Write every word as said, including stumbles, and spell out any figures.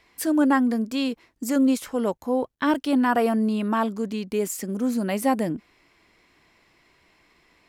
सोमोनांदों दि जोंनि सल'खौ आर.के. नारायणनि मालगुडी डेजजों रुजुनाय जादों।